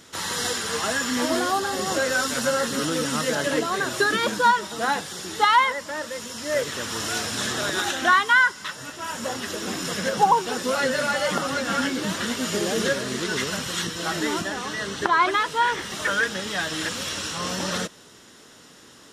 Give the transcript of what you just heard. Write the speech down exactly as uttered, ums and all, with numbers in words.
Suresh sir, sir Rana Rana sir नहीं आ रही है।